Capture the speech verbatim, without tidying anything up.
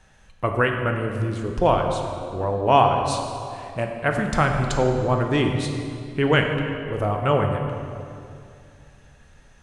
A great many of these replies were lies, and every time he told one of these, he winked without knowing it.